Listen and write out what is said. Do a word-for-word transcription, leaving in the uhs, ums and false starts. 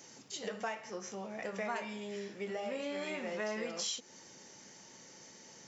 the vibes also right, very relaxed, very very chill.